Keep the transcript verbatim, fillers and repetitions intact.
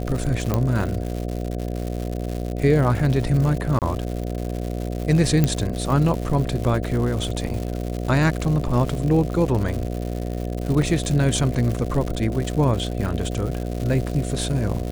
professional man. Here I handed him my card. In this instance, I'm not prompted by curiosity. I act on the part of Lord Godalming, who wishes to know something of the property which was, he understood, lately for sale.